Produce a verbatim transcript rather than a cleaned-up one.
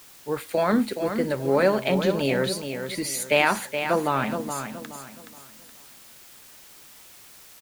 were formed within the Royal Engineers to staff the lines.